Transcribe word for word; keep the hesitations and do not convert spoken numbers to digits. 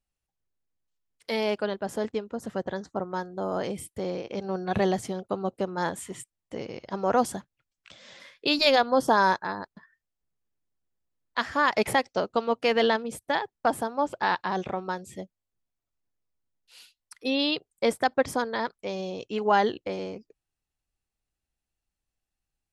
Eh, con el paso del tiempo se fue transformando este, en una relación como que más este, amorosa. Y llegamos a, a- ajá, exacto, como que de la amistad pasamos a- al romance. Y esta persona, eh, igual, eh,